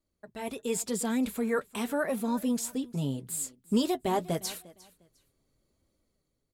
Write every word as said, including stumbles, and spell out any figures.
Our bed is designed for your ever-evolving sleep needs. Need a bed that's